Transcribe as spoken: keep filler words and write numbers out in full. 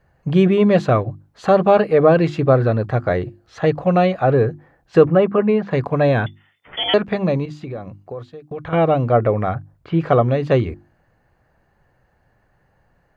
गिबि मेचआव सार्भार एबा रिसीभार जानो थाखाय सायख'नाय आरो जोबनायफोरनि सायख'नाया सेरफेंनायनि सिगां गरसे गथा रां गारदावना थि खालामनाय जायो।